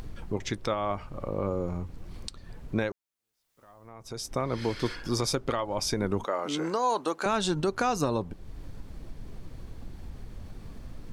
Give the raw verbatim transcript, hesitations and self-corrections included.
určitá ne správná cesta, nebo to zase právo asi nedokáže? No, dokáže, dokázalo by.